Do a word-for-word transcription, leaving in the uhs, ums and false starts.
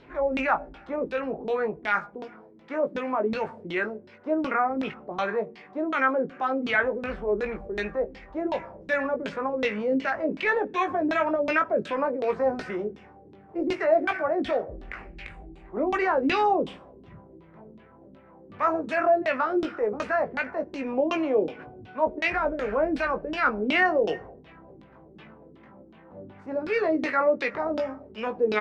Pero diga, quiero ser un joven casto, quiero ser un marido fiel, quiero honrar a mis padres, quiero ganarme el pan diario con el sudor de mi frente, quiero ser una persona obediente. ¿En qué le puede ofender a una buena persona que vos seas así? Y si te deja por eso, ¡gloria a Dios! Vas a ser relevante, vas a dejar testimonio. No tengas vergüenza, no tengas miedo. Si la Biblia dice que haga los pecados, no tengas